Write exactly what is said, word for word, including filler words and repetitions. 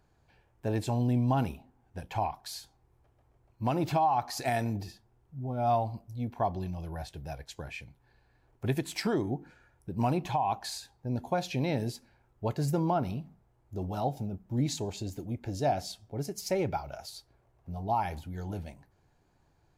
that it's only money that talks. Money talks, and, well, you probably know the rest of that expression. But if it's true that money talks, then the question is, what does the money, the wealth, and the resources that we possess, what does it say about us and the lives we are living?